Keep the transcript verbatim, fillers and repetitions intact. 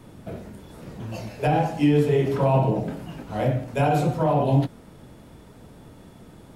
That is a problem, right? That is a problem.